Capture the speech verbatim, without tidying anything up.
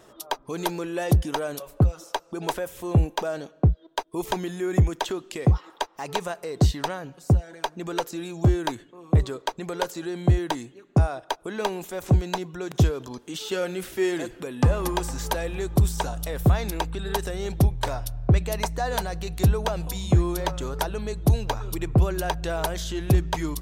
Only mo like Iran, of course. We mo fe phone pan. Who for me lori mo choke. I give her head, she ran. Nibo lati ri were. Ejo, nibo lati re Mary. Ah, Olohun fe fún mi ní blow job. Iṣẹ́ onífèrè. Ẹ̀pẹ̀lẹ́ o, si style kusa. E fine n kile re tayin buka. Mega the stallion agege lo wa nbi o. Ejo, ta ló me gun wa. We the ball ladder and she lebi o.